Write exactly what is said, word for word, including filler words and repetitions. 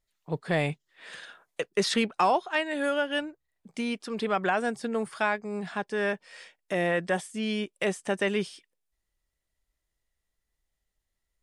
Okay. Äh, es schrieb auch eine Hörerin, die zum Thema Blasenentzündung Fragen hatte, äh, dass sie es tatsächlich